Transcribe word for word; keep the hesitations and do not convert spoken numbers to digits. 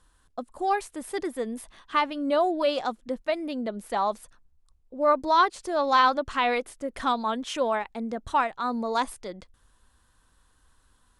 Of course, the citizens, having no way of defending themselves, were obliged to allow the pirates to come on shore and depart unmolested.